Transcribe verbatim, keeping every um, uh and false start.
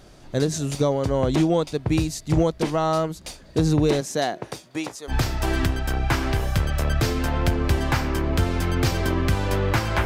And this is what's going on. You want the beats, you want the rhymes, this is where it's at. Beats and